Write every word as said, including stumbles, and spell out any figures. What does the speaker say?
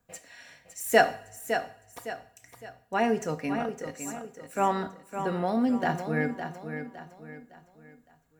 So, so, so, so, why are we talking why about are we talking this? About this? From, from the moment that we're, that we're, that we're, that we're, that we're